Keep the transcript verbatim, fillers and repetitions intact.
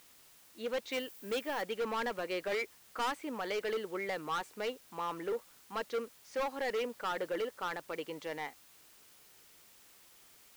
இவற்றில் மிக அதிகமான வகைகள் காசி மலைகளில் உள்ள மாஸ்மை, மாம்லூஹ் மற்றும் சோஹ்ரரீம் காடுகளில் காணப்படுகின்றன.